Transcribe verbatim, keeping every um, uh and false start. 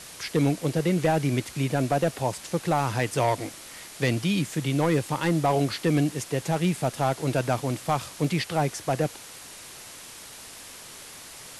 Stimmung unter den Verdi-Mitgliedern bei der Post für Klarheit sorgen. Wenn die für die neue Vereinbarung stimmen, ist der Tarifvertrag unter Dach und Fach und die Streiks bei der